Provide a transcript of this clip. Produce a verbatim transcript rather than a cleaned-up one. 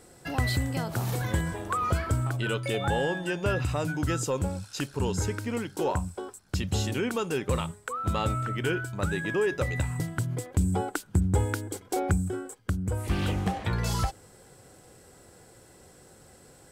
와, 신기하다. 이렇게 먼 옛날 한국에선 지프로 새끼를 꼬아 집시를 만들거나 망태기를 만들기도 했답니다.